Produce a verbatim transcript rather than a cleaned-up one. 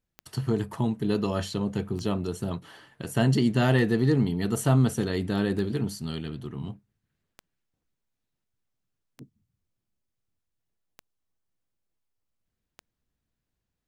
da böyle komple doğaçlama takılacağım desem. Ya sence idare edebilir miyim? Ya da sen mesela idare edebilir misin öyle bir durumu?